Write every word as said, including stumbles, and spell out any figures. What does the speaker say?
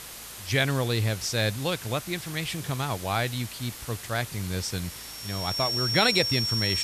generally have said, look, let the information come out. Why do you keep protracting this? And, you know, I thought we were going to get the information.